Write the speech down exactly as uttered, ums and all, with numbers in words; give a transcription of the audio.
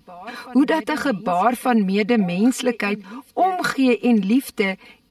hoe dat 'n gebaar van medemenslikheid, omgee en liefde